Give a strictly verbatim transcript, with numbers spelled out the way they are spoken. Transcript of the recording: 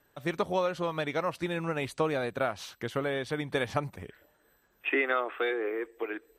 Ciertos jugadores sudamericanos tienen una historia detrás que suele ser interesante. Sí, no, fue por el,